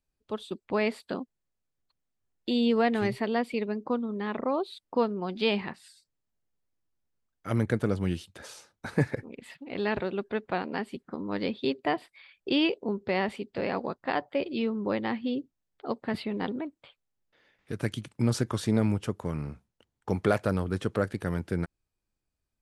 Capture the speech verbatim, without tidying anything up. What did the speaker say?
por supuesto. Y bueno, Sí. esas las sirven con un arroz con mollejas. Ah, me encantan las mollejitas. Eso, el arroz lo preparan así con mollejitas y un pedacito de aguacate y un buen ají ocasionalmente. Fíjate, aquí no se cocina mucho con, con plátano. De hecho, prácticamente